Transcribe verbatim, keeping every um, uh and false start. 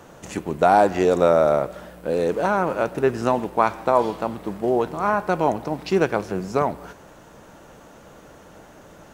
dificuldade, ela... É, ah, a televisão do quartal não está muito boa, então, ah, tá bom, então tira aquela televisão.